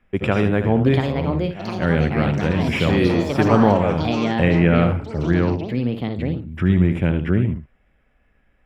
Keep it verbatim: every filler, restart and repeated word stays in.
Avec Ariana Grande. Ariana Grande. Ariana Grande. Michelle. C'est vraiment un, a, uh, a real dreamy kind of dream. Dreamy kind of dream.